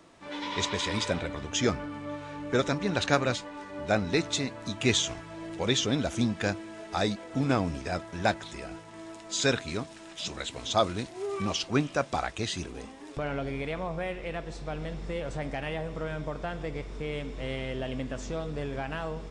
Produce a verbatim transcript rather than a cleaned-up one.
especialista en reproducción. Pero también las cabras dan leche y queso. Por eso en la finca hay una unidad láctea. Sergio, su responsable, nos cuenta para qué sirve. Bueno, lo que queríamos ver era principalmente, o sea, en Canarias hay un problema importante que es que eh, la alimentación del ganado